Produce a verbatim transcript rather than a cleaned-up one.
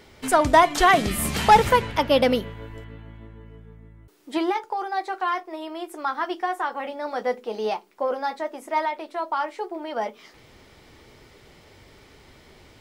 चौदा चाळीस perfect academy. जिल्ह्यात कोरोनाच्या काळात नेहमीच महाविकास आघाडीने मदत केली आहे। कोरोनाच्या तिसऱ्या लाटेच्या पार्श्वभूमीवर